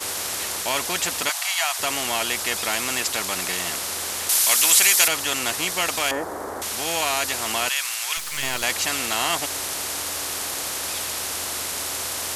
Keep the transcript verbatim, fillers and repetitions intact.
और कुछ तरक्की याफ्ता ममालिक के प्राइम मिनिस्टर बन गए हैं, और दूसरी तरफ जो नहीं पढ़ पाए वो आज हमारे मुल्क में इलेक्शन ना हो